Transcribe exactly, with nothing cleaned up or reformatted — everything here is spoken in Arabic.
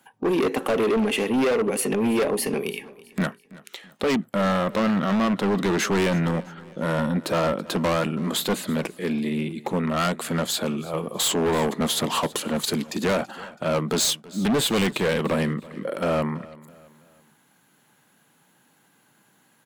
وهي تقارير إما شهرية ربع سنوية أو سنوية. نعم. طيب آه طبعا عمار انت قلت قبل شوية انه آه انت تبغى المستثمر اللي يكون معاك في نفس الصورة وفي نفس الخط في نفس الاتجاه، آه بس بالنسبة لك يا إبراهيم آه